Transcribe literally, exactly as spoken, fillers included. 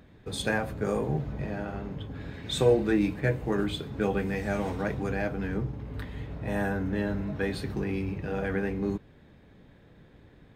The staff go and sold the headquarters building they had on Wrightwood Avenue, and then basically uh, everything moved